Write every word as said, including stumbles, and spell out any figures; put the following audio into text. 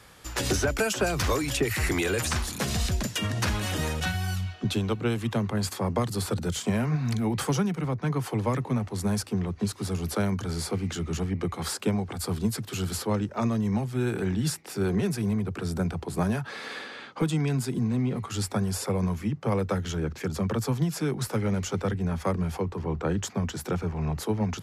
Zaprasza Wojciech Chmielewski. Dzień dobry, witam Państwa bardzo serdecznie. Utworzenie prywatnego folwarku na poznańskim lotnisku zarzucają prezesowi Grzegorzowi Bykowskiemu pracownicy, którzy wysłali anonimowy list między innymi do prezydenta Poznania. Chodzi między innymi o korzystanie z salonu V I P, ale także, jak twierdzą pracownicy, ustawione przetargi na farmę fotowoltaiczną czy strefę wolnocłową, czy